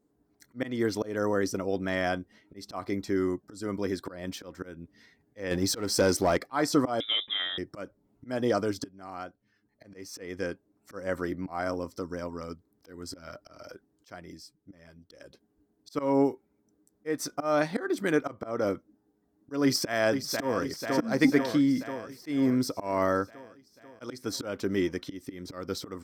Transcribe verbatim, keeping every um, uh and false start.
many years later where he's an old man and he's talking to presumably his grandchildren, and he sort of says like, I survived, but many others did not. And they say that for every mile of the railroad, there was a, a Chinese man dead. So it's a Heritage Minute about a really sad, really sad story. Sad, so I think story, the key story, themes story, are, story, at least this, uh, to me, the key themes are the sort of